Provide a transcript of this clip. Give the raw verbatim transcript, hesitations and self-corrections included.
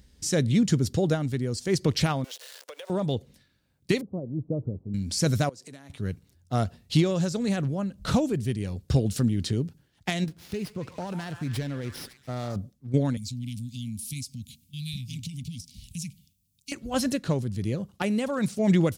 said YouTube has pulled down videos, Facebook challenged, but never Rumble. David Clyde reached out to us and said that that was inaccurate. Uh, he has only had one COVID video pulled from YouTube, and Facebook automatically generates uh, warnings or whatever in Facebook. It's like, it wasn't a COVID video. I never informed you what